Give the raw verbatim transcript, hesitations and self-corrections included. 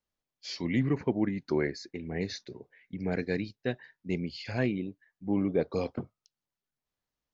Su libro favorito es "El maestro y Margarita" de Mijaíl Bulgákov.